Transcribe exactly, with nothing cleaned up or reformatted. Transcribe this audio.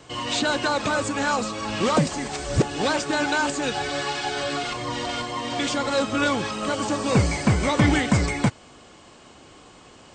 Shutdown Person House, Ricey, West End Massive, Big Chocolate Blue, Capital Blue, Robbie Weeks.